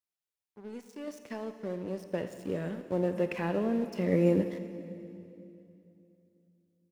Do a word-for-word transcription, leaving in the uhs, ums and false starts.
Rhesius Calpurnius Bestia, one of the Catalan-Italian